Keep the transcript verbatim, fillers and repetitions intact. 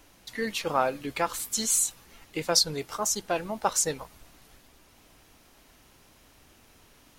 Sculptural de Karstieß est façonné principalement par ses mains.